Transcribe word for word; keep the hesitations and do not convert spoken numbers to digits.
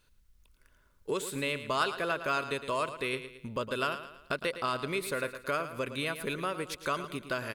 ਉਸ ਨੇ ਬਾਲ ਕਲਾਕਾਰ ਦੇ ਤੌਰ 'ਤੇ 'ਬਦਲਾ' ਅਤੇ 'ਆਦਮੀ ਸੜਕ ਕਾ' ਵਰਗੀਆਂ ਫਿਲਮਾਂ ਵਿੱਚ ਕੰਮ ਕੀਤਾ ਹੈ।